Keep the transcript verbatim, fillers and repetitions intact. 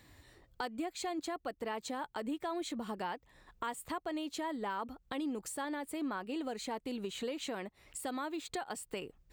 अध्यक्षांच्या पत्राच्या अधिकांश भागात आस्थापनेच्या लाभ आणि नुकसानाचे मागील वर्षातील विश्लेषण समाविष्ट असते.